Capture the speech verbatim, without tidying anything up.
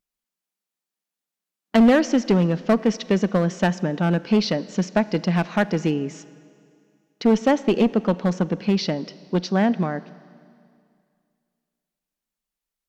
A nurse is doing a focused physical assessment on a patient suspected to have heart disease. To assess the apical pulse of the patient, which landmark?